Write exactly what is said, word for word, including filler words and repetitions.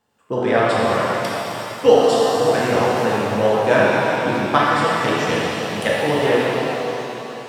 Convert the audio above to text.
We'll be out tomorrow. But for any help, then more go, you can back us on Patreon and get audio